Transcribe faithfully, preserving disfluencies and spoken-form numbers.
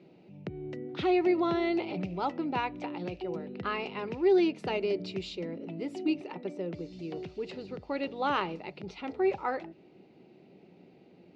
Hi everyone, and welcome back to I Like Your Work. I am really excited to share this week's episode with you, which was recorded live at Contemporary Art